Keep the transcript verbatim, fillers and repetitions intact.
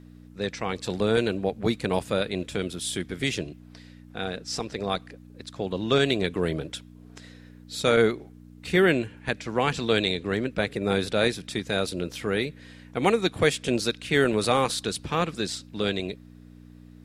they're trying to learn and what we can offer in terms of supervision. Uh, something like, it's called a learning agreement. So Kieran had to write a learning agreement back in those days of two thousand three, and one of the questions that Kieran was asked as part of this learning